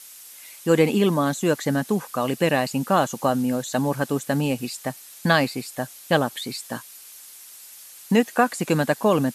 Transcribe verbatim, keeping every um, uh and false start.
joiden ilmaan syöksemä tuhka oli peräisin kaasukammioissa murhatuista miehistä, naisista ja lapsista. Nyt kaksikymmentäkolme